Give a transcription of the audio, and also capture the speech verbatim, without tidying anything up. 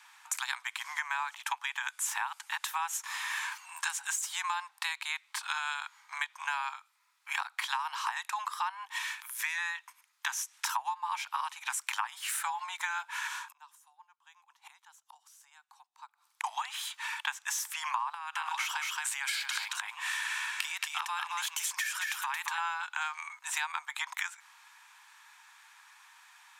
Hast gleich am Beginn gemerkt, die Trompete zerrt etwas. Das ist jemand, der geht äh, mit einer ja, klaren Haltung ran, will das Trauermarschartige, das Gleichförmige nach vorne bringen und hält das auch sehr kompakt durch. Das ist, wie Mahler dann auch schreibt, sehr streng. Geht, geht aber, aber nicht diesen Schritt weiter. Ähm, Sie haben am Beginn gesagt,